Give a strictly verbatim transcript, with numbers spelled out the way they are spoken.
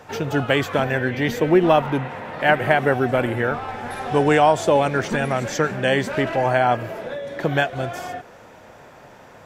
Are based on energy, so we love to have everybody here, but we also understand on certain days people have commitments